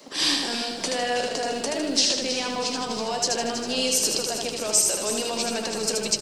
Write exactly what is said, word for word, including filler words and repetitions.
Te, ten termin szczepienia można odwołać, ale no nie jest to takie proste, bo nie możemy tego zrobić